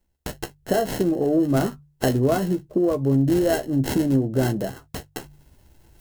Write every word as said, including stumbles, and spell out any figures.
Kassim Ouma aliwahi kuwa bondia nchini Uganda.